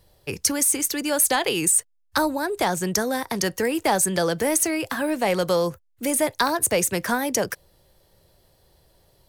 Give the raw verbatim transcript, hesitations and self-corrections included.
to assist with your studies. A one thousand dollars and a three thousand dollars bursary are available. Visit artspace mackay dot com.